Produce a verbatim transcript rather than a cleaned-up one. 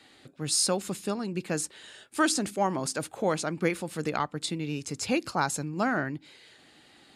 We're so fulfilling because first and foremost, of course, I'm grateful for the opportunity to take class and learn.